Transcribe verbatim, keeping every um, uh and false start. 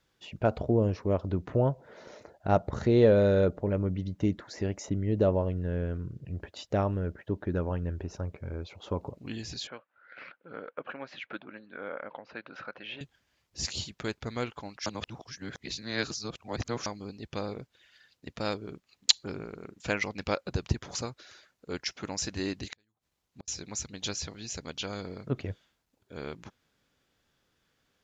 Je suis pas trop un joueur de points. Après, euh, pour la mobilité et tout, c'est vrai que c'est mieux d'avoir une, euh, une petite arme plutôt que d'avoir une M P cinq euh, sur soi, quoi. Oui, c'est sûr. Euh, après, moi, si je peux donner une, euh, un conseil de stratégie, ce qui peut être pas mal quand tu as un douche, le Airsoft ou l'arme n'est pas, euh, n'est pas, euh, euh, enfin, genre n'est pas adapté pour ça, euh, tu peux lancer des, des cailloux. Moi, c'est- moi, ça m'est déjà servi, ça m'a déjà euh, Ok. euh, beaucoup